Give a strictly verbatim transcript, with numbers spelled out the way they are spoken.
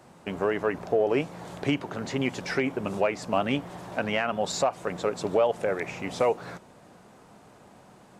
Very, very poorly. People continue to treat them and waste money, and the animal's suffering, so it's a welfare issue. So